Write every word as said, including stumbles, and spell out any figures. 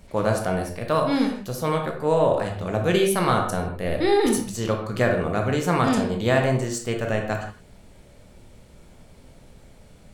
こう出したんですけど、うん、その曲を、えっと、ラブリーサマーちゃんって、うん、ピチピチロックギャルのラブリーサマーちゃんにリアレンジしていただいた